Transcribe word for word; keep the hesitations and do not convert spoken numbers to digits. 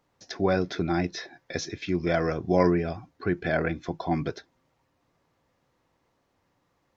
well tonight as if you were a warrior preparing for combat.